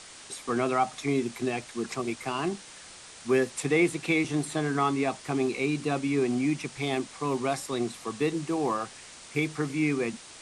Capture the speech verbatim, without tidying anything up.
for another opportunity to connect with Tony Khan. With today's occasion centered on the upcoming A E W and New Japan Pro Wrestling's Forbidden Door pay-per-view at